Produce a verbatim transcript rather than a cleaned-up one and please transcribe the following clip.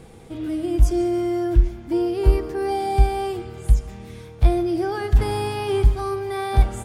To be praised and your faithfulness